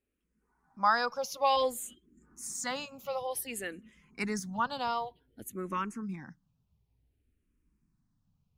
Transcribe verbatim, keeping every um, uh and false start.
Mario Cristobal's saying for the whole season. It is one and oh. Let's move on from here.